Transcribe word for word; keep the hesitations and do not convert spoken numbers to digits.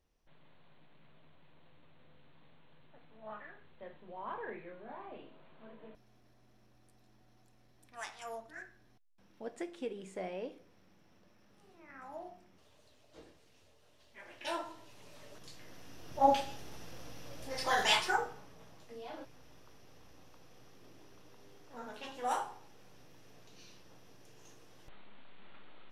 That's water. That's water, you're right. What a good... What? What's a kitty say? Meow. There we go. Oh, let's go to the bathroom? Yeah. Want to pick you up?